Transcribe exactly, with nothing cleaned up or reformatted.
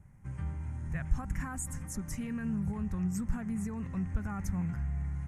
Der Podcast zu Themen rund um Supervision und Beratung.